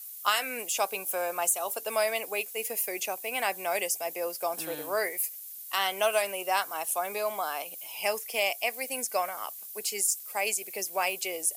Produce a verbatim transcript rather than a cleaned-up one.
I'm shopping for myself at the moment weekly for food shopping, and I've noticed my bill's gone through mm. the roof. And not only that, my phone bill, my healthcare, everything's gone up, which is crazy because wages